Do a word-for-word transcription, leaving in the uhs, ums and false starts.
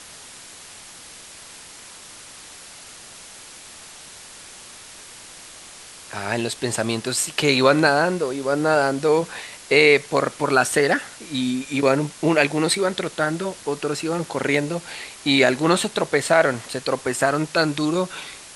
Ah, en los pensamientos sí que iban nadando, iban nadando eh, por, por la acera y iban, un- un- algunos iban trotando, otros iban corriendo y algunos se tropezaron, se tropezaron tan duro